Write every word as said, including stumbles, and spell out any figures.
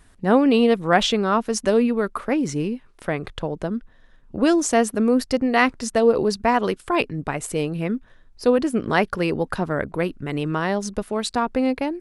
No need of rushing off as though you were crazy, Frank told them. Will says the moose didn't act as though it was badly frightened by seeing him, so it isn't likely it will cover a great many miles before stopping again.